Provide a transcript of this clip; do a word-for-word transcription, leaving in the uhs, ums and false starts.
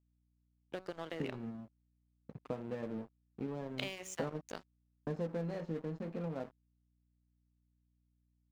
lo que uno le dio. Sí, esconderlo. Y bueno, exacto. Me sorprende eso, yo pensé que los gatos